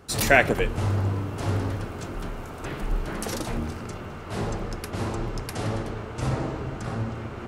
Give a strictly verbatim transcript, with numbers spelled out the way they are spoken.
lose track of it.